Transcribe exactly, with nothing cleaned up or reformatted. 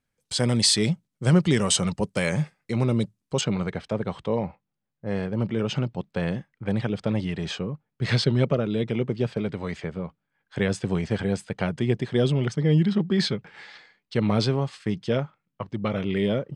σε ένα νησί. Δεν με πληρώσανε ποτέ. Ήμουνα, πόσο ήμουνα, δεκαεπτά δεκαοκτώ. Ε, δεν με πληρώσανε ποτέ. Δεν είχα λεφτά να γυρίσω. Πήγα σε μια παραλία και λέω: παιδιά, θέλετε βοήθεια εδώ? Χρειάζεται βοήθεια, χρειάζεται κάτι, γιατί χρειάζομαι λεφτά για να γυρίσω πίσω. Και μάζευα φύκια από την παραλία